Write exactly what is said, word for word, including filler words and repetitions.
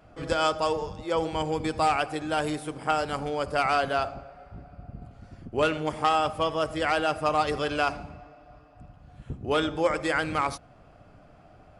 يبدأ يومه بطاعة الله سبحانه وتعالى والمحافظة على فرائض الله والبعد عن معصيته.